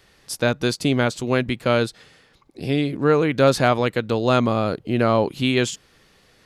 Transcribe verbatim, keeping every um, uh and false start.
It's that this team has to win because he really does have like a dilemma. You know, he is